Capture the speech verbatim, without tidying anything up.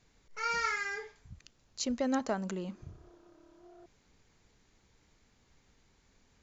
чемпионат англии